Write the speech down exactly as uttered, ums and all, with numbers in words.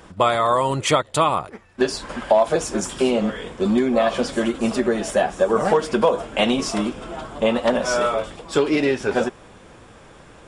by our own Chuck Todd. This office is in the new National Security Integrated Staff that reports to both N E C and N S C. So it is a